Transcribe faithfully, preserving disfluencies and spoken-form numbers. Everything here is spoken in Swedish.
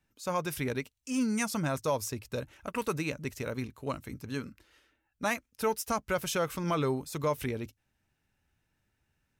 så hade Fredrik inga som helst avsikter att låta det diktera villkoren för intervjun. Nej, trots tappra försök från Malou så gav Fredrik